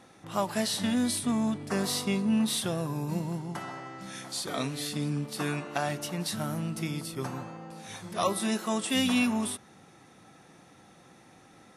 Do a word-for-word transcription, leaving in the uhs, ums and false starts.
抛开世俗的信手，相信真爱天长地久，到最后却一无所